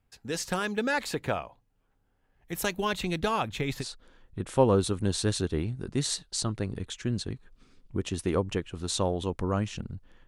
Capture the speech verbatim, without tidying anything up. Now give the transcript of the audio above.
this time to Mexico. It's like watching a dog chase it. It follows of necessity that this something extrinsic, which is the object of the soul's operation,